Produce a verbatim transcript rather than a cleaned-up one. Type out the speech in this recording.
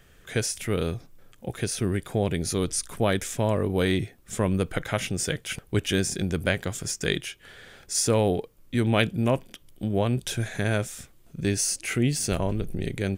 orchestral orchestral recording, so it's quite far away from the percussion section, which is in the back of the stage. So you might not want to have this tree sound. Let me again